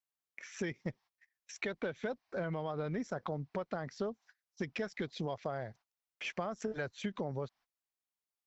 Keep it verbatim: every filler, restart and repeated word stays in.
c'est ce que tu as fait à un moment donné, ça compte pas tant que ça. C'est qu'est-ce que tu vas faire. Puis je pense que c'est là-dessus qu'on va